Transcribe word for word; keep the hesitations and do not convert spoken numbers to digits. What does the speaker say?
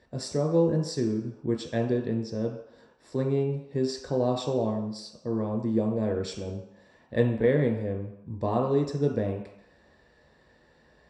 A struggle ensued, which ended in Zeb flinging his colossal arms around the young Irishman and bearing him bodily to the bank.